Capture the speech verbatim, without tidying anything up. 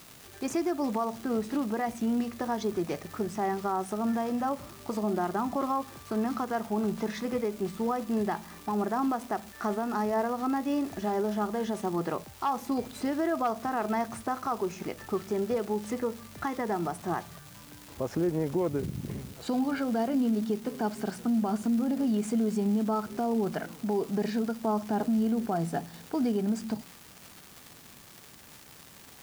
Десе де бұл балықты өсіру біраз еңбекті қажет етеді. Күн сайынғы азығын дайындау, құзғындардан қорғау, сонымен қатар оның тіршілік ететін су айдынында мамырдан бастап қазан ай аралығына дейін жайлы жағдай жасап отыру. Ал суық түсе бере балықтар арнайы қыстаққа көшіріледі. Көктемде бұл цикл қайтадан басталады. Последние годы Соңғы жылдары мемлекеттік тапсырыстың басым бөлігі Есіл өзеніне бағытталып отыр. Бұл бір жылдық балықтардың елу пайызы. Бұл дегеніміз тұқ